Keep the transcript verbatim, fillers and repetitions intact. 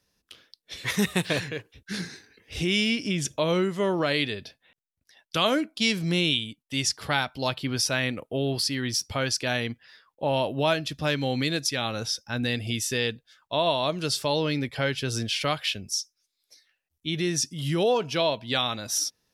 He is overrated. Don't give me this crap like he was saying all series post-game. Oh, why don't you play more minutes, Giannis? And then he said, oh, I'm just following the coach's instructions. It is your job, Giannis,